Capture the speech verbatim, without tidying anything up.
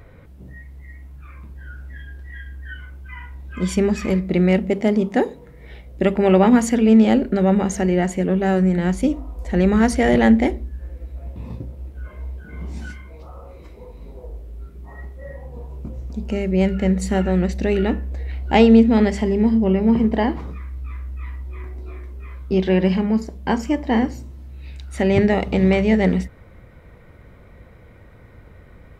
Hicimos el primer petalito, pero como lo vamos a hacer lineal, no vamos a salir hacia los lados ni nada así. Salimos hacia adelante. Y quede bien tensado nuestro hilo. Ahí mismo donde salimos volvemos a entrar. Y regresamos hacia atrás, saliendo en medio de nuestro...